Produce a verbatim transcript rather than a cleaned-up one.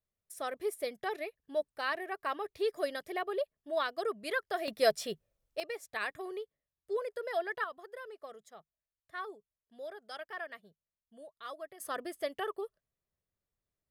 Service ସେଣ୍ଟରରେ ମୋ କାର୍‌ର କାମ ଠିକ୍ ହୋଇନଥିଲା ବୋଲି ମୁଁ ଆଗରୁ ବିରକ୍ତ ହେଇକି ଅଛି । ଏବେ ଷ୍ଟାର୍ଟ୍ ହଉନି, ପୁଣି ତୁମେ ଓଲଟା ଅଭଦ୍ରାମି କରୁଛ, ଥାଉ, ମୋର ଦରକାର ନାହିଁ, ମୁଁ ଆଉଗୋଟେ ସର୍ଭିସ୍ ସେଣ୍ଟର୍‌କୁ